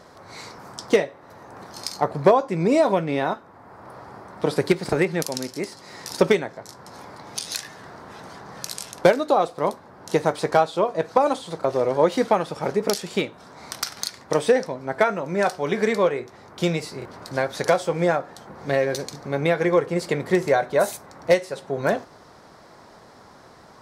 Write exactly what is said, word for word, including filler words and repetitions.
Και ακουμπάω τη μία γωνία προς τα εκεί που θα δείχνει ο κομίτης στο πίνακα. Παίρνω το άσπρο και θα ψεκάσω επάνω στο στοκαδόρο, όχι επάνω στο χαρτί, προσοχή. Προσέχω να κάνω μια πολύ γρήγορη κίνηση, να ψεκάσω μια, με, με μια γρήγορη κίνηση και μικρής διάρκειας, έτσι ας πούμε.